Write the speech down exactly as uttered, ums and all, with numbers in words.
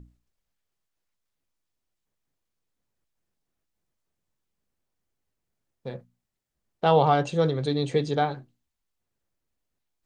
对，但我好像听说你们最近缺鸡蛋。